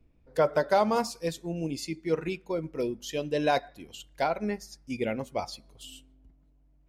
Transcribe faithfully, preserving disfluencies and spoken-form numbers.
Catacamas es un municipio rico en producción de lácteos, carnes y granos básicos.